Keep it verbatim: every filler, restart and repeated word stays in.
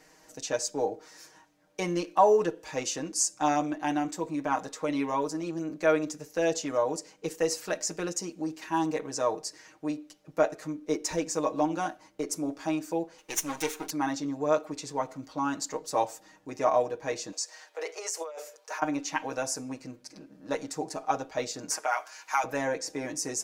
the chest wall. In the older patients, um, and I'm talking about the twenty year olds and even going into the thirty year olds, if there's flexibility, we can get results. We, but it takes a lot longer, it's more painful, it's more difficult to manage in your work, which is why compliance drops off with your older patients. But it is worth having a chat with us, and we can let you talk to other patients about how their experiences